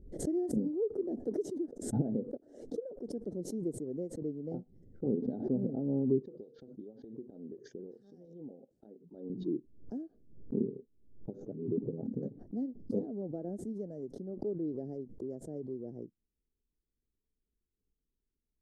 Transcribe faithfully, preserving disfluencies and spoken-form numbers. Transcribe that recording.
それはすごく納得します。はい、キノコちょっと欲しいですよね、それにね。そうですね。あ、すみません。あの、で、ちょっとさっき忘れてたんですけど、それにも、はい、毎日、あ、パスタに入れてますね。なじゃあもうバランスいいじゃないですか。キノコ類が入って、野菜類が入って。